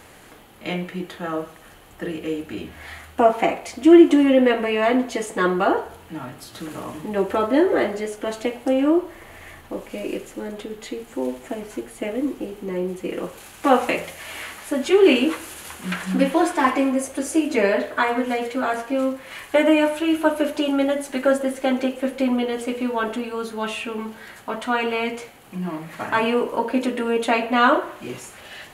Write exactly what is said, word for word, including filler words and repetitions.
N P twelve three A B. Perfect. Julie, do you remember your N H S number? No, it's too long. No problem. I'll just cross check for you. Okay, it's one, two, three, four, five, six, seven, eight, nine, zero. Perfect. So Julie, mm-hmm. before starting this procedure, I would like to ask you whether you're free for fifteen minutes, because this can take fifteen minutes if you want to use washroom or toilet. No, I'm fine. Are you okay to do it right now? Yes.